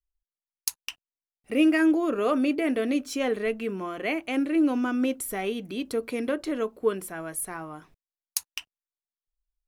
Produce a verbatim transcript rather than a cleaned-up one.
Ring anguro midendo ni chielre gi more en ring'o mamit saidi to kendo tero kuon sawasawa.